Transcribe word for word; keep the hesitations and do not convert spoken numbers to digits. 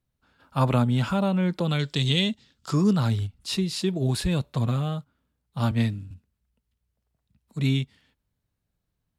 아브라함이 하란을 떠날 때에 그 나이 칠십오 세였더라. 아멘. 우리